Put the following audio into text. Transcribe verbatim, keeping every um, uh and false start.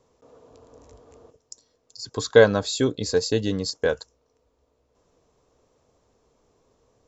запускай на всю и соседи не спят